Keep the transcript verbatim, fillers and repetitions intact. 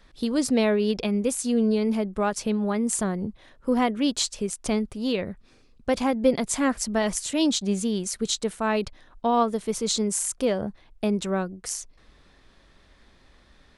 He was married, and this union had brought him one son, who had reached his tenth year, but had been attacked by a strange disease which defied all the physician's skill and drugs.